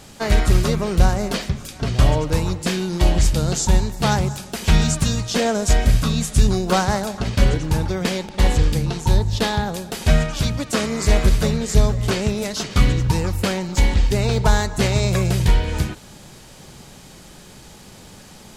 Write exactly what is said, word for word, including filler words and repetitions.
To live a life when all they do is fuss and fight. He's too jealous, he's too wild. Burden of their head as a razor child. She pretends everything's okay as she keeps their friends day by day.